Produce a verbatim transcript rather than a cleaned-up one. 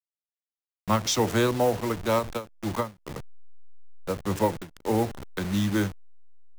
Maak zoveel mogelijk data toegankelijk. Dat bevordert ook een nieuwe